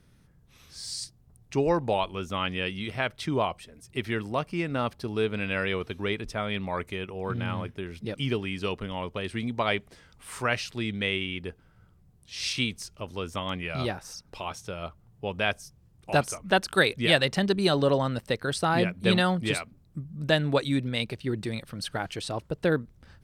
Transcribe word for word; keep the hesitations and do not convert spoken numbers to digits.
store-bought lasagna, you have two options. If you're lucky enough to live in an area with a great Italian market, or mm. now like there's yep. Eataly's opening all over the place, where you can buy freshly made sheets of lasagna yes. pasta. Well, that's awesome. That's that's great. Yeah. yeah, they tend to be a little on the thicker side, yeah, you know, just yeah. than what you'd make if you were doing it from scratch yourself. But they're